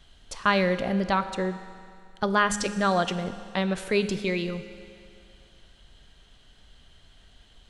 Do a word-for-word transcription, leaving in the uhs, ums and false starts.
Tired, and the doctor, a last acknowledgement. I am afraid to hear you.